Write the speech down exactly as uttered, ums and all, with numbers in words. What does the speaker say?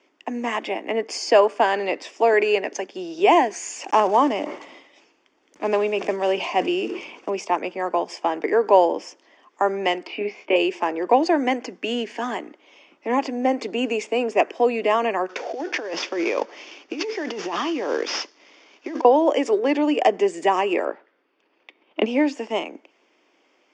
Imagine. And it's so fun and it's flirty and it's like, yes, I want it. And then we make them really heavy and we stop making our goals fun. But your goals are meant to stay fun. Your goals are meant to be fun. They're not meant to be these things that pull you down and are torturous for you. These are your desires. Your goal is literally a desire. And here's the thing.